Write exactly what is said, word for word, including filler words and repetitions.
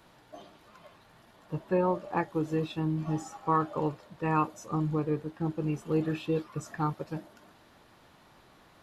The failed acquisition has sparked doubts on whether the company's leadership is competent.